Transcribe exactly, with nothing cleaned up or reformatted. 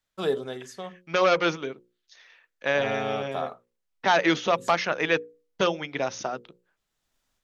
Brasileiro, não é isso? Não é brasileiro. Ah, É... tá. Cara, eu sou apaixonado. Ele é tão engraçado.